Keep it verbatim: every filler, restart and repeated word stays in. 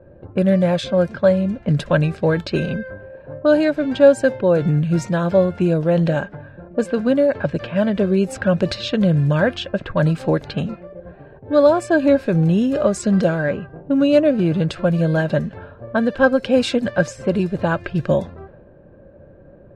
international acclaim in twenty fourteen. We'll hear from Joseph Boyden, whose novel The Orenda was the winner of the Canada Reads competition in March of twenty fourteen. We'll also hear from Nii Osundari, whom we interviewed in twenty eleven on the publication of City Without People.